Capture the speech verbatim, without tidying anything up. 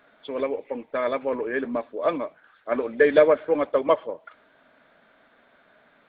so la o pangta la volo ele mafuanga alo dei lawa fonga tau mafa